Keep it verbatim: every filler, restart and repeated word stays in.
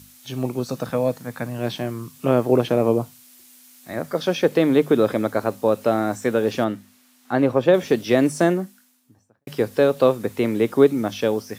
יש מול קבוצות אחרות, וכנראה שהם לא יעברו לשלב הבא. אני דווקא חושב שטים ליקוויד הולכים לקחת פה את הסיד הראשון. אני חושב שג'נסן משחק יותר טוב בטים ליקוויד מאשר הוא שיחק